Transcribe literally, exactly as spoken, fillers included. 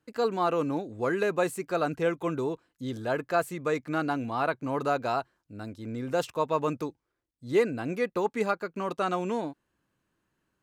Bicycle ಮಾರೋನು ಒಳ್ಳೆ bicycle ಅಂತ್ಹೇಳ್ಕೊಂಡು ಈ ಲಡ್ಕಾಸಿ ಬೈಕ್ನ ನಂಗ್ ಮಾರಕ್ ನೋಡ್ದಾಗ ನಂಗ್ ಇನ್ನಿಲ್ದಷ್ಟ್ ಕೋಪ ಬಂತು. ಏನ್ ನಂಗೇ ಟೋಪಿ ಹಾಕಕ್ ನೋಡ್ತಾನ್ ಅವ್ನು?!